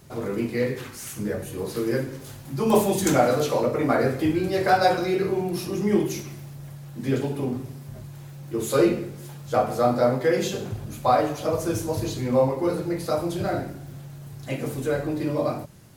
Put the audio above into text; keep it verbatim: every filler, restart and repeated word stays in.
Para mim quer, se me é possível saber, de uma funcionária da escola primária de Caminha que anda a agredir os, os miúdos, desde outubro. Eu sei, já apresentaram queixa, os pais, gostava de saber se vocês sabiam alguma coisa, como é que está a funcionar. É que a funcionária continua lá.